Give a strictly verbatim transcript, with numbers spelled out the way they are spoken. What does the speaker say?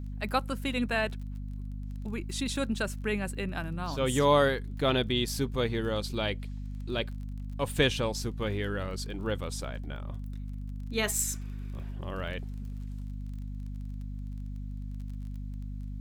I got the feeling that we she shouldn't just bring us in unannounced. So you're gonna be superheroes, like like official superheroes in Riverside now? Yes. All right.